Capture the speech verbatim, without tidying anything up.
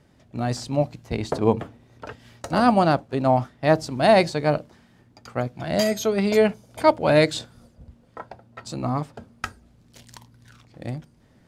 Nice smoky taste to them. Now I'm gonna, you know, add some eggs. I gotta crack my eggs over here. A couple eggs. That's enough. Okay.